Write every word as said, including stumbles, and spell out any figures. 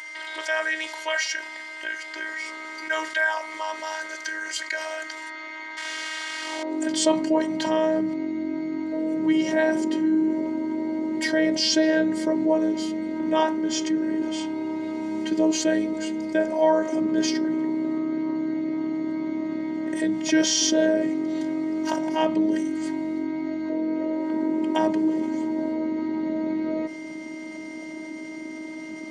without any question. There's, there's no doubt in my mind that there is a God. At some point in time, we have to transcend from what is not mysterious to those things that are a mystery. And just say, I, I believe. I believe.